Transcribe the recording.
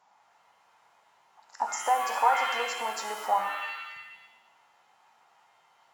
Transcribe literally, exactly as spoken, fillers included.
Отстаньте, хватит лезть в мой телефон.